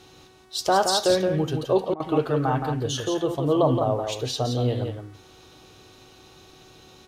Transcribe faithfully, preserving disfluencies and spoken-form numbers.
Staatssteun moet het ook makkelijker maken de schulden van de landbouwers te saneren.